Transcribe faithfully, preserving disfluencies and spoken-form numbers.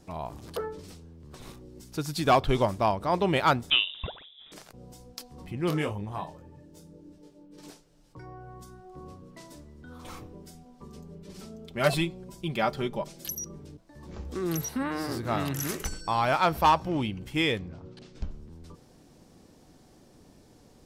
哦，这次记得要推广到，刚刚都没按，评论没有很好哎、欸，没关系，硬给他推广。嗯哼，试试看啊！嗯、啊，要按发布影片啊。